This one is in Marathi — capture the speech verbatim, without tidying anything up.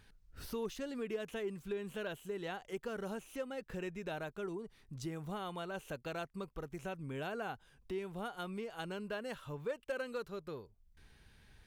सोशल मीडियाचा इन्फ्लुएन्सर असलेल्या एका रहस्यमय खरेदीदाराकडून जेव्हा आम्हाला सकारात्मक प्रतिसाद मिळाला तेव्हा आम्ही आनंदाने हवेत तरंगत होतो.